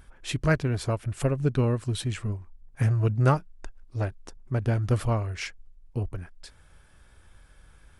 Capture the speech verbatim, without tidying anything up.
she planted herself in front of the door of Lucy's room, and would not let Madame Defarge open it.